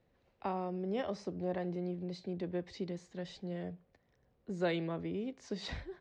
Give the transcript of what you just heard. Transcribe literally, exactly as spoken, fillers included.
A mně osobně randění v dnešní době přijde strašně zajímavý, což